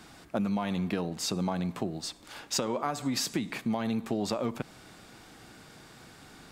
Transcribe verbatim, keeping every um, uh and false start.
and the mining guilds, so the mining pools. So as we speak, mining pools are open.